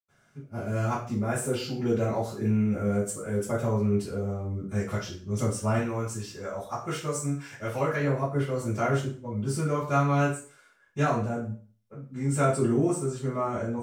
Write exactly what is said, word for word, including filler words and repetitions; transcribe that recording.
Äh, habe die Meisterschule dann auch in äh, z- äh, zweitausend, ähm, äh, Quatsch, neunzehnhundertzweiundneunzig äh, auch abgeschlossen, erfolgreich auch abgeschlossen, in Tagesschule in Düsseldorf damals. Ja, und dann ging es halt so los, dass ich mir mal äh, noch